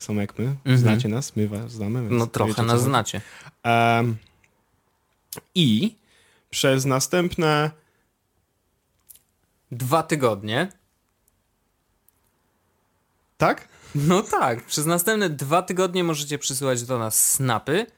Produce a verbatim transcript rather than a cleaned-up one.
samo jak my. Mm-hmm. Znacie nas, my was znamy. No trochę wiecie, nas znacie. Um, I przez następne dwa tygodnie. Tak? No tak. Przez następne dwa tygodnie możecie przysyłać do nas snapy